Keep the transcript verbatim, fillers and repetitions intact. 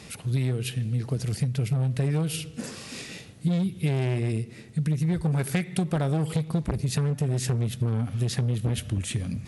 los judíos en mil cuatrocientos noventa y dos, y eh, en principio como efecto paradójico precisamente de esa misma, de esa misma expulsión.